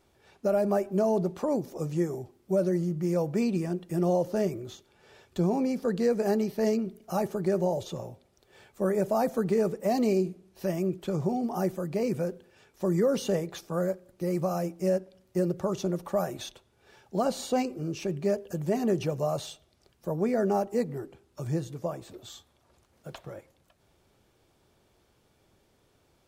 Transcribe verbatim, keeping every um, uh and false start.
that I might know the proof of you, whether ye be obedient in all things. To whom ye forgive anything, I forgive also. For if I forgive anything to whom I forgave it, for your sakes forgave I it in the person of Christ, lest Satan should get advantage of us, for we are not ignorant of his devices. Let's pray.